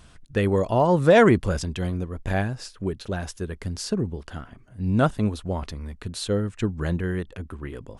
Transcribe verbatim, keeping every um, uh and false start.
They were all very pleasant during the repast, which lasted a considerable time, and nothing was wanting that could serve to render it agreeable.